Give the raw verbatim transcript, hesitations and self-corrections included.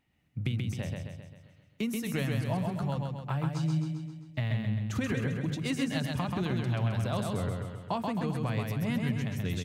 Bintang. Instagram is often called I G, and Twitter, which isn't as popular in Taiwan as elsewhere, often goes by its Mandarin translation,